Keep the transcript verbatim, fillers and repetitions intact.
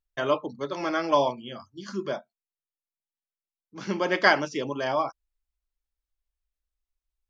แล้วผมก็ต้องมานั่งรออย่างนี้เหรอนี่คือแบบ บรรยากาศมันเสียหมดแล้วอะ